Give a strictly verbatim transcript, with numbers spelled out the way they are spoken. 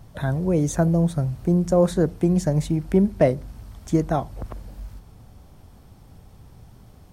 潭位于山东省滨州市滨城区滨北街道。